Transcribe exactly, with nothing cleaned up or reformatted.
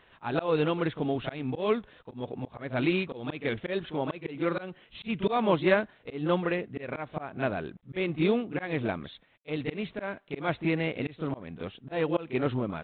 al lado de nombres como Usain Bolt, como Mohamed Ali, como Michael Phelps, como Michael Jordan, situamos ya el nombre de Rafa Nadal. veintiún Grand Slams, el tenista que más tiene en estos momentos. Da igual que no sume más.